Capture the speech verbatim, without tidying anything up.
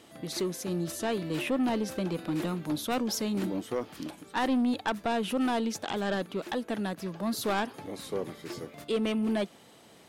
Monsieur Hussein Issa, il est journaliste indépendant. Bonsoir Hussein. Bonsoir. Arimi Abba, journaliste à la radio alternative. Bonsoir. Bonsoir, Monsieur. Et Memouna